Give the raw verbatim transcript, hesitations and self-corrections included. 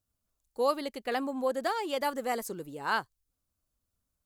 கோவிலுக்கு கிளம்பும்போது தான் ஏதாவது வேல சொல்லுவியா?